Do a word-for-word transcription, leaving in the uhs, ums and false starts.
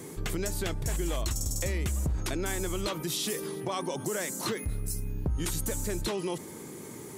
Vanessa and Pegula, ayy. And I ain't never loved this shit, but I got good at it quick. Used to step ten toes, no